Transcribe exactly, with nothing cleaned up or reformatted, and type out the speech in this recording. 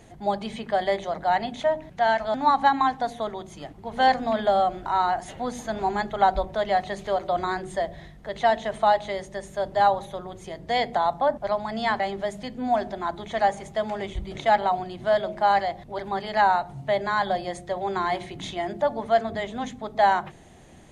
modifică legi organice, dar nu aveam altă soluție. Guvernul a spus în momentul adoptării acestei ordonanțe că ceea ce face este să dea o soluție de etapă. România a investit mult în aducerea sistemului judiciar la un nivel în care urmărirea penală este una eficientă. Guvernul deci nu își putea